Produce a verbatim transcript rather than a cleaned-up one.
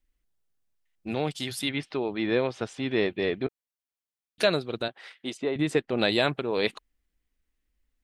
No, es que yo sí he visto videos así de, de, de mexicanos, ¿verdad? Y sí, ahí dice Tonayán, pero es